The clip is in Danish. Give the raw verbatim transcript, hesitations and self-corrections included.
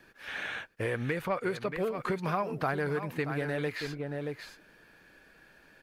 Med fra Østerbro, København. Dejligt at høre din stemme igen, Alex.